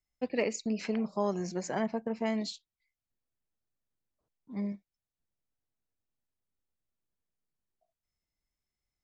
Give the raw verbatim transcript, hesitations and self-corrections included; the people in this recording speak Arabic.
فاكرة اسم الفيلم خالص، بس انا فاكرة فعلا ش- مم.